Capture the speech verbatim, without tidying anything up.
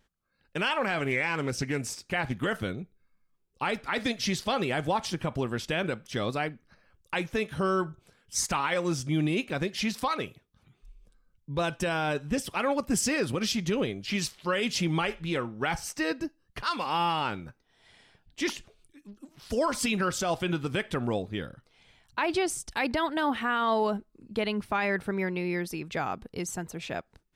And I don't have any animus against Kathy Griffin. I, I think she's funny. I've watched a couple of her stand-up shows. I I think her style is unique. I think she's funny. But uh, this, I don't know what this is. What is she doing? She's afraid she might be arrested? Come on. Just forcing herself into the victim role here. I just, I don't know how getting fired from your New Year's Eve job is censorship.